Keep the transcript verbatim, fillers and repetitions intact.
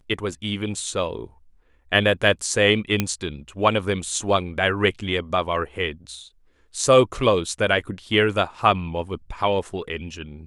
It was even so, and at that same instant one of them swung directly above our heads, so close that I could hear the hum of a powerful engine.